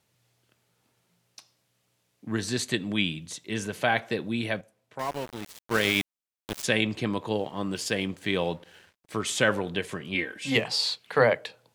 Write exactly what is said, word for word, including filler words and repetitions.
resistant weeds is the fact that we have probably sprayed the same chemical on the same field for several different years. Yes, correct.